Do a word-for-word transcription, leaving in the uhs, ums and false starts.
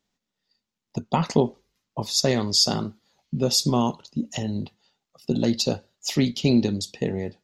The Battle of Seonsan thus marked the end of the later Three Kingdoms period.